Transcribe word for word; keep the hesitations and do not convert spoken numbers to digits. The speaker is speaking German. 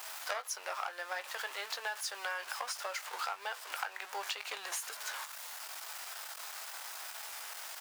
Dort sind auch alle weiteren internationalen Austauschprogramme und Angebote gelistet.